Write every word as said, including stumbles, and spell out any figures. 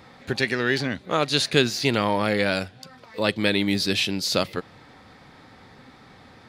Particular reason? Or? Well, just because, you know, I, uh, like many musicians, suffer